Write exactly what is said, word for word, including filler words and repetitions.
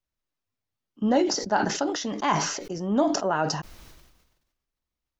Note that the function f is not allowed to have